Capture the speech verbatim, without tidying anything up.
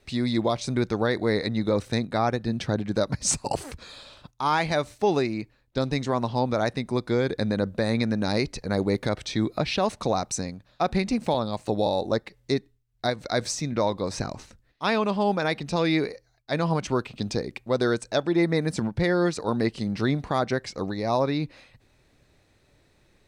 Pew, you watch them do it the right way, and you go, thank God I didn't try to do that myself. I have fully done things around the home that I think look good, and then a bang in the night, and I wake up to a shelf collapsing, a painting falling off the wall. Like it, I've I've seen it all go south. I own a home, and I can tell you, I know how much work it can take, whether it's everyday maintenance and repairs or making dream projects a reality.